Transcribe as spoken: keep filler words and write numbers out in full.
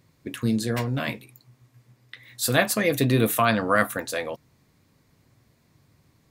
between zero and ninety. So that's all you have to do to find a reference angle.